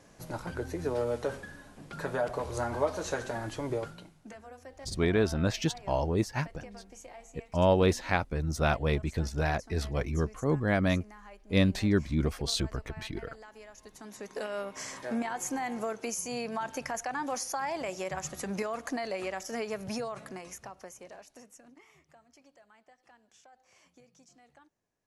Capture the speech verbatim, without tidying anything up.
That's the way it is, and this just always happens. It always happens that way because that is what you were programming into your beautiful supercomputer.